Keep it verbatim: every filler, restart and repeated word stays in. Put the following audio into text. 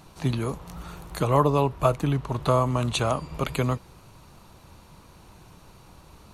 Dilló, que a l'hora del pati li portava menjar perquè no